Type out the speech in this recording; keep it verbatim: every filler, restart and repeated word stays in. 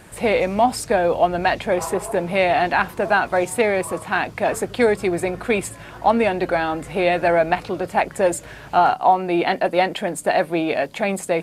Here in Moscow on the metro system here, and after that very serious attack, uh, security was increased on the underground here. There are metal detectors uh, on the at the entrance to every uh, train station.